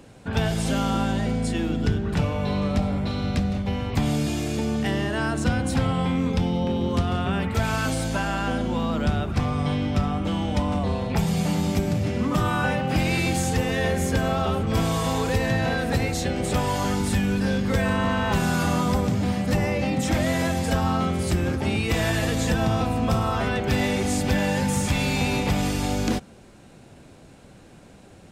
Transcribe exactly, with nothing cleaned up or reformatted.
Bedside to the door, and as I tumble, I grasp at what I've hung on the wall. My pieces of motivation torn to the ground, they drift off to the edge of my basement sea.